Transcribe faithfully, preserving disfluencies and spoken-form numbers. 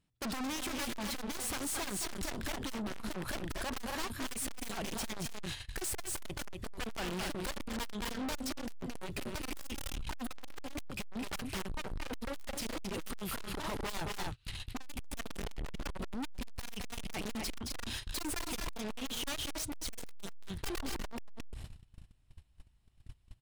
Tổng thống Mỹ Joe Biden cho biết sẵn sàng chấp thuận các tuyên bố khẩn khẩn cấp của Iraq hay sau họ địa chàng. Các xét giải tải từ cơ quan nhà nước bằng đáng bên trong đối với các nước cùng với những kiến nghị báo cáo với các chính quyền địa phương khắc phục hậu quả. Chuyên gia